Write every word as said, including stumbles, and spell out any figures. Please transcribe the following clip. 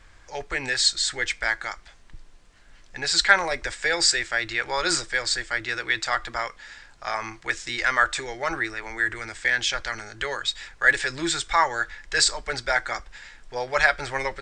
open this switch back up. And this is kind of like the failsafe idea. Well, it is the failsafe idea that we had talked about um, with the M R two oh one relay when we were doing the fan shutdown in the doors. Right? If it loses power, this opens back up. Well, what happens when it opens